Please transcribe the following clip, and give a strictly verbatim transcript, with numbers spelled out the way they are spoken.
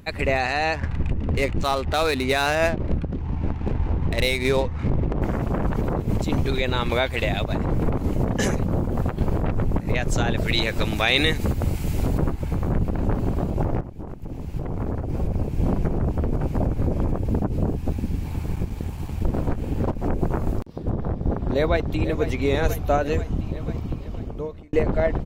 खड़ा है, एक चालता हुआ लिया है और एक यो चिंटू के नाम का खड़ा है भाई। या चाल पड़ी है कंबाइन। ले भाई तीन बज गए हैं, दो किले काट